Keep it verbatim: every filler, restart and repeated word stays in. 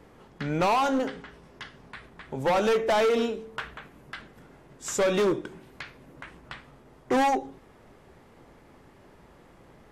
non volatile solute to